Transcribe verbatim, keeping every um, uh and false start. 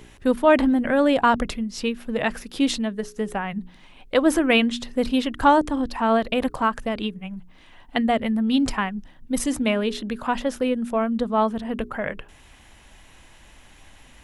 to afford him an early opportunity for the execution of this design, it was arranged that he should call at the hotel at eight o'clock that evening, and that in the meantime Missus Maylie should be cautiously informed of all that had occurred.